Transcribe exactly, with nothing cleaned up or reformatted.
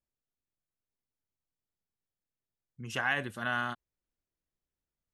مش عارف انا.